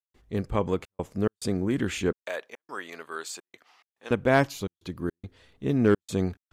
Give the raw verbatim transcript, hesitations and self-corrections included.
in public health nursing leadership at Emory University and a bachelor's degree in nursing